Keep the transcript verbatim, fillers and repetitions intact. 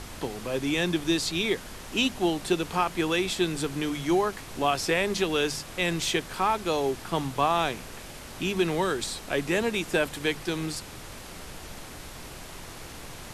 by the end of this year, equal to the populations of New York, Los Angeles, and Chicago combined. Even worse, identity theft victims